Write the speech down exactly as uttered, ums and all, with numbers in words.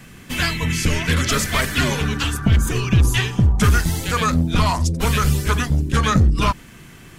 They could just bite you. Can you get it last? Wanna, can you get it last?